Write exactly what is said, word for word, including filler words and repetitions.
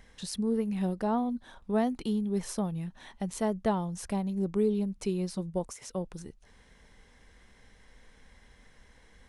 smoothing her gown, went in with Sonia and sat down, scanning the brilliant tiers of boxes opposite.